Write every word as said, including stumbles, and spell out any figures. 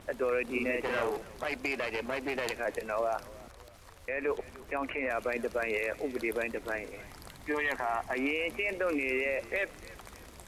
authority နဲ့ကျွန်တော်ပိုက်ပေးလိုက်တယ်ပိုက်ပေးလိုက်တဲ့ခါကျွန်တော်ကအဲလိုကြောင်းချင်းရပိုင်းတစ်ပိုင်းရဲ့ဥပဒေပိုင်းတစ်ပိုင်းရဲ့ပြောရခါအရင်အကျဉ်းသုံးနေတဲ့